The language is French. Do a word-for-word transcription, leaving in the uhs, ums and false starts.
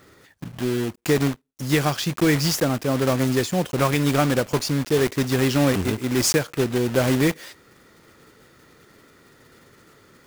de quelle hiérarchie coexiste à l'intérieur de l'organisation entre l'organigramme et la proximité avec les dirigeants et, mmh. et, et les cercles de, d'arrivée.